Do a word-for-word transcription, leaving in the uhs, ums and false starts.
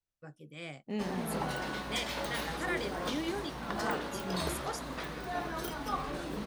わけで、うん、そうで、なんかタラレバ言うよりかは自分を少し